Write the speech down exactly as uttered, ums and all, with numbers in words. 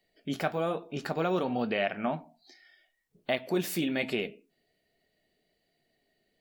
Il, capolo- il capolavoro moderno è quel film che